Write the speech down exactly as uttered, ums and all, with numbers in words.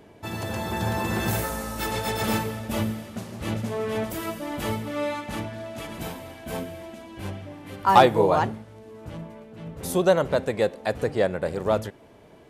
අයිබෝවන් සූදානම් පැත්තගත් ඇත්ත කියන්නට හිරුරාත්‍රි